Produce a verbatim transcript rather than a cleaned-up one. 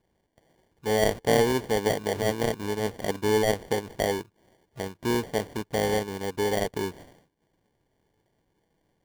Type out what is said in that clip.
There are stories about Muhammad Yunus Abdullah Samsal and two subsequent Nabilatus.